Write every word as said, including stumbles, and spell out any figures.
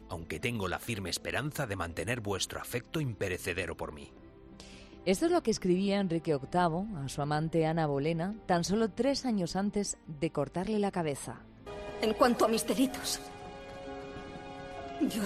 aunque tengo la firme esperanza de mantener vuestro afecto imperecedero por mí. Esto es lo que escribía Enrique octavo a su amante Ana Bolena tan solo tres años antes de cortarle la cabeza. En cuanto a mis delitos, yo